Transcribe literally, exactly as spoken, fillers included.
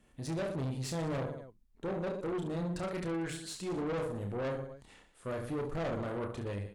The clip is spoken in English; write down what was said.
And see, that's me. He's saying, like, don't let those Nantucketers steal the world from you, boy, for I feel proud of my work today.